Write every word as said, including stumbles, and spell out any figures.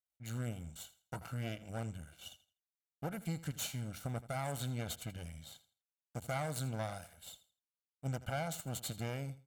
dreams, or create wonders? What if you could choose from a thousand yesterdays, a thousand lives, when the past was today